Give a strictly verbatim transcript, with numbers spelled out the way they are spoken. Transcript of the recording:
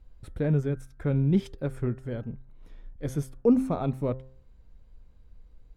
Pläne setzt, können nicht erfüllt werden. Es ist unverantwortlich,